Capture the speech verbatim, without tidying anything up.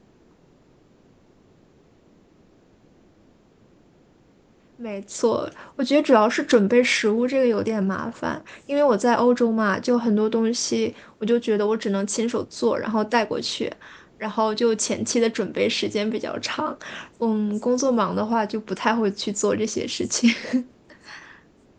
没错，我觉得主要是准备食物这个有点麻烦，因为我在欧洲嘛，就很多东西我就觉得我只能亲手做，然后带过去，然后就前期的准备时间比较长。嗯，工作忙的话就不太会去做这些事情。